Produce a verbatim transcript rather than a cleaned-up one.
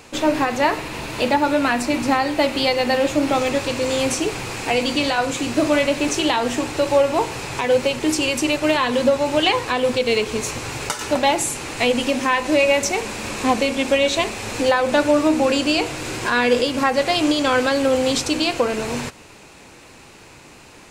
সব ভাজা, এটা হবে মাছের ঝাল, তাই পেঁয়াজ আদা রসুন টমেটো কেটে নিয়েছি। আর এদিকে লাউ সিদ্ধ করে রেখেছি, লাউ শুক্তো করব, আর ওতে একটু চিড়ে চিড়ে করে আলু দেবো বলে আলু কেটে রেখেছি। তো ব্যাস, এইদিকে ভাত হয়ে গেছে, ভাতের প্রিপারেশান। লাউটা করব বড়ি দিয়ে, আর এই ভাজাটা এমনি নর্মাল নুন মিষ্টি দিয়ে করে নেবো।